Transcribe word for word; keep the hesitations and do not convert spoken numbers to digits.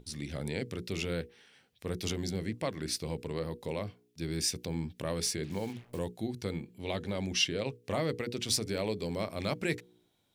zlyhanie, pretože, pretože my sme vypadli z toho prvého kola v deväťdesiatom práve siedmom roku. Ten vlak nám ušiel práve preto, čo sa dialo doma a napriek